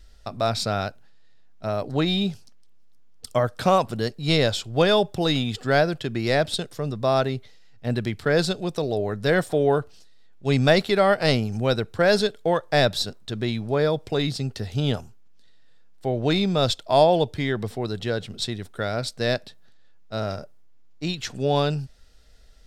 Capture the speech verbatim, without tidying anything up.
by sight. Uh, we are confident, yes, well pleased, rather to be absent from the body and to be present with the Lord. Therefore, we make it our aim, whether present or absent, to be well pleasing to him. For we must all appear before the judgment seat of Christ, that uh, each one